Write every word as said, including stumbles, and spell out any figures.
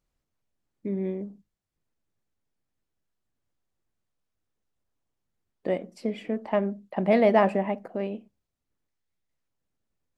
嗯，对，其实坦坦佩雷大学还可以。